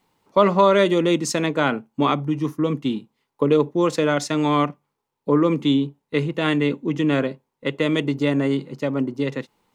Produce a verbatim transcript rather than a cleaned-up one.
hol horejo leydi Senegal mo Abdou Diouf lomti ko Léopold Sédar Senghor o lomti e hitande ujunere e temedde jeenayi e caɓanɗe jeetati